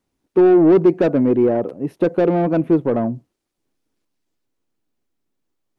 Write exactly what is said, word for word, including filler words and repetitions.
तो वो दिक्कत है मेरी यार, इस चक्कर में मैं कंफ्यूज पड़ा हूँ।